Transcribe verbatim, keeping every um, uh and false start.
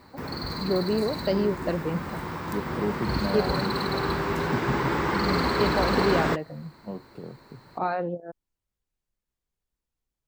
जो भी हो सही उत्तर दें इसका। ये प्रूफ इतना ये पॉइंट ये पॉइंट भी याद रखना। Okay okay. और